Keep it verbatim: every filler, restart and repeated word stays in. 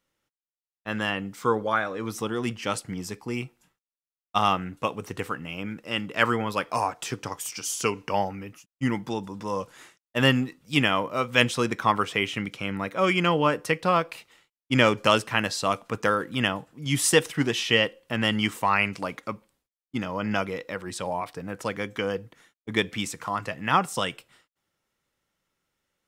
And then for a while, it was literally just Musical.ly, um, but with a different name. And everyone was like, oh, TikTok's just so dumb. It's, you know, blah, blah, blah. And then, you know, eventually the conversation became like, oh, you know what? TikTok, you know, does kind of suck, but they're, you know, you sift through the shit and then you find like a, you know, a nugget every so often. It's like a good, a good piece of content. And now it's like,